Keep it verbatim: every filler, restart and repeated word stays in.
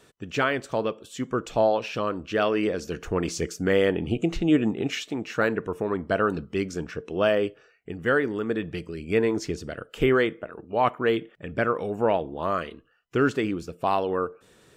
The Giants called up super tall Sean Jelly as their twenty-sixth man, and he continued an interesting trend of performing better in the bigs in triple A. In very limited big league innings, he has a better K rate, better walk rate, and better overall line. Thursday, he was the follower.